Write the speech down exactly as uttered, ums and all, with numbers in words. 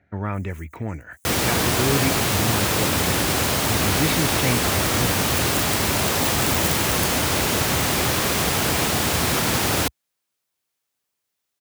around every corner. Adaptability is more important. When conditions change quickly,